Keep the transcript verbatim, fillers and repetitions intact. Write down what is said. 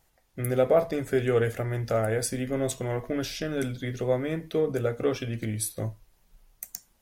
Nella parte inferiore frammentaria si riconoscono alcune scene del ritrovamento della croce di Cristo.